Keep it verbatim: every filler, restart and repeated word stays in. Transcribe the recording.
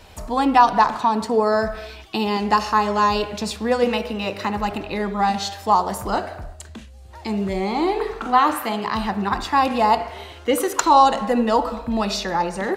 Blend out that contour and the highlight, just really making it kind of like an airbrushed, flawless look. And then last thing I have not tried yet, this is called the Milk Moisturizer.